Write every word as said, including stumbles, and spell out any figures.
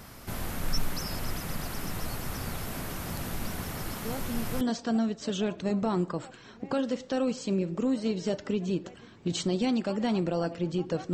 Злата невольно становится жертвой банков. У каждой второй семьи в Грузии взят кредит. Лично я никогда не брала кредитов.